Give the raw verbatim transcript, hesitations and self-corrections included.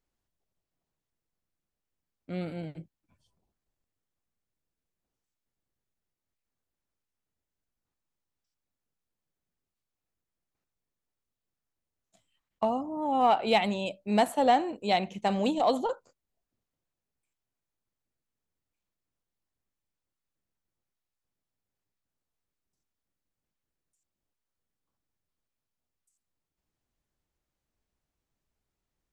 امم. اه، يعني مثلا يعني كتمويه قصدك؟